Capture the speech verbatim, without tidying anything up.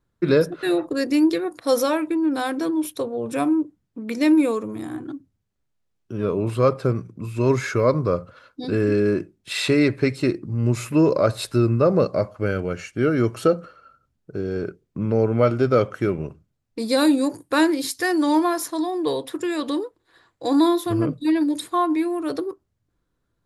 Öyle. Kimse de yok dediğin gibi, pazar günü nereden usta bulacağım bilemiyorum yani. Ya o zaten zor şu anda. Hı hı. Ee, şeyi peki musluğu açtığında mı akmaya başlıyor yoksa e, normalde de akıyor mu? Ya yok, ben işte normal salonda oturuyordum. Ondan Hı sonra hı. böyle mutfağa bir uğradım.